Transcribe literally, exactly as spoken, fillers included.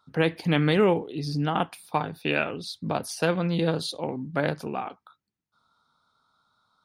Breckenmerew is not five years, but seven years of bad luck.